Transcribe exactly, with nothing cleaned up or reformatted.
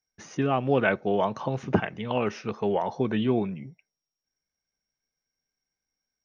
希腊末代国王康斯坦丁二世和王后的幼女。